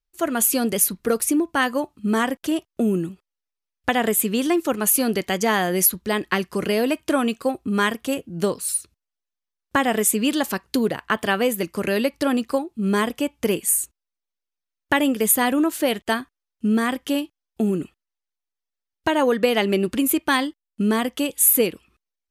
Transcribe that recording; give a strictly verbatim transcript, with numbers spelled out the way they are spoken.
información de su próximo pago, marque uno. Para recibir la información detallada de su plan al correo electrónico, marque dos. Para recibir la factura a través del correo electrónico, marque tres. Para ingresar una oferta, marque uno. Para volver al menú principal, marque cero.